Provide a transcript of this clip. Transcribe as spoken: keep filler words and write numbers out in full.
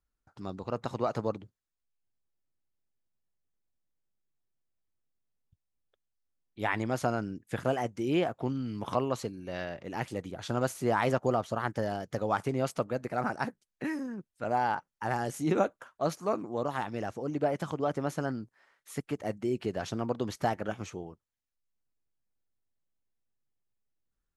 ما البكره بتاخد وقت برضو. يعني مثلا في خلال قد ايه اكون مخلص ال- الاكله دي؟ عشان انا بس عايز اكلها بصراحه. انت انت جوعتني يا اسطى بجد كلام عن الاكل. فانا انا هسيبك اصلا واروح اعملها. فقول لي بقى ايه تاخد وقت مثلا، سكه قد ايه كده؟ عشان انا برضو مستعجل رايح مشوار.